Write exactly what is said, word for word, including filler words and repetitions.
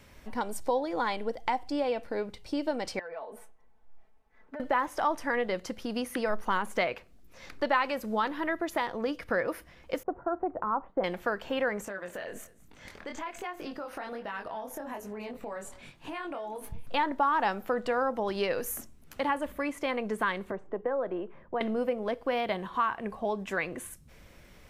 It comes fully lined with F D A-approved P V A materials, the best alternative to P V C or plastic. The bag is one hundred percent leak-proof. It's the perfect option for catering services. The TexGas eco-friendly bag also has reinforced handles and bottom for durable use. It has a freestanding design for stability when moving liquid and hot and cold drinks.